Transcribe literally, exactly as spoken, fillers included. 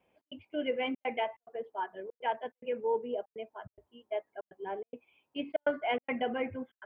seeks to revenge the death of his father. वो चाहता था कि वो भी अपने फादर की डेथ का बदला ले. He serves as a double to